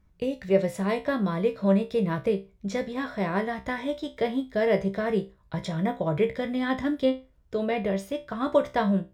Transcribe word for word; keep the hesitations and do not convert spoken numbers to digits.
एक व्यवसाय का मालिक होने के नाते जब यह ख्याल आता है कि कहीं कर अधिकारी अचानक ऑडिट करने आ धमकें, तो मैं डर से कांप उठता हूँ।